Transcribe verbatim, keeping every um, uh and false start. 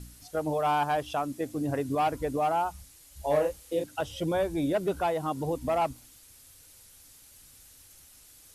क्रम हो रहा है शांति कुंज हरिद्वार के द्वारा और एक अश्वमेध यज्ञ का यहाँ बहुत बड़ा